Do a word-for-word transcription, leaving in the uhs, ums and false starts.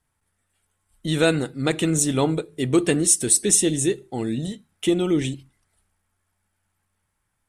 Ivan Mackenzie Lamb est botaniste spécialisé en lichénologie.